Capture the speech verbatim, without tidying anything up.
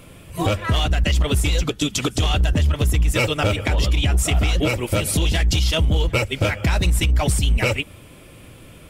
Nota dez pra você, nota dez pra você que sentou na picada dos criados C V. O professor já te chamou, vem pra cá, vem sem calcinha, vem.